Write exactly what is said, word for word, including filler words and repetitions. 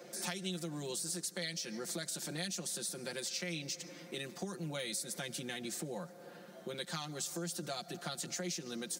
tightening of the rules, this expansion reflects a financial system that has changed in important ways since nineteen ninety-four, when the Congress first adopted concentration limits